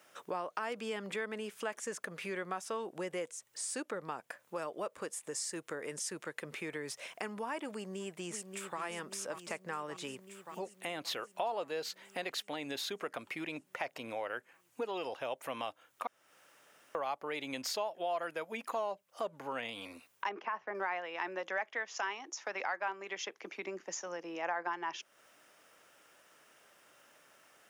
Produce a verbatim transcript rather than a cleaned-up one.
While I B M Germany flexes computer muscle with its SuperMuck. Well, what puts the super in supercomputers, and why do we need these we need triumphs these, of technology? We'll answer all of this and explain the supercomputing pecking order with a little help from a car operating in salt water that we call a brain. I'm Catherine Riley. I'm the Director of Science for the Argonne Leadership Computing Facility at Argonne National.